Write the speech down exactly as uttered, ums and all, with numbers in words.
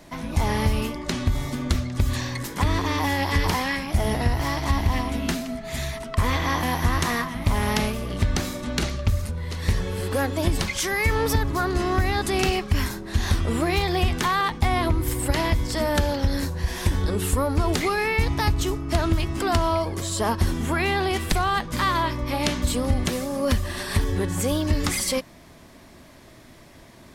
We've got these dreams that run real deep. Really, I am fragile. And from the word that you held me close, I really thought I had you. But demons take